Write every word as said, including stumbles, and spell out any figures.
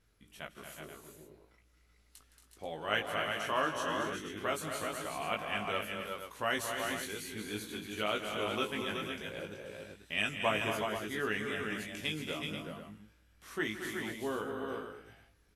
Chapter four. Paul writes, I charge you in the presence of God and of Christ Jesus, who is to judge the living and the dead, and by his appearing in his kingdom, preach the word.